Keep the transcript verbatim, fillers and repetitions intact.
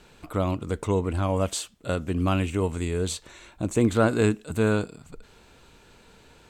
background of the club and how that's uh, been managed over the years, and things like the the